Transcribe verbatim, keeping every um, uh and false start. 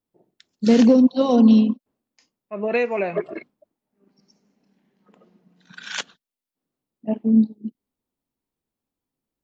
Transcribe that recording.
Bergonzoni. Favorevole. Bergonzoni.